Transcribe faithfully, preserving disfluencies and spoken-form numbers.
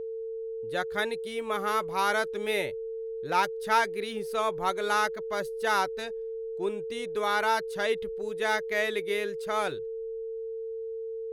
जखन कि महाभारतमे, लाक्षागृहसँ भगलाक पश्चात कुन्ती द्वारा छठि पूजा कयल गेल छल।